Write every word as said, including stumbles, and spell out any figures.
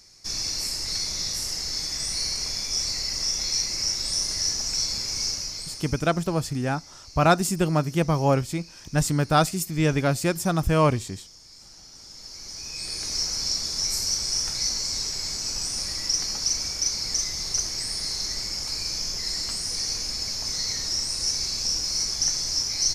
Και επιτρέπει στο βασιλιά, παρά τη συνταγματική απαγόρευση, να συμμετάσχει στη διαδικασία της αναθεώρησης.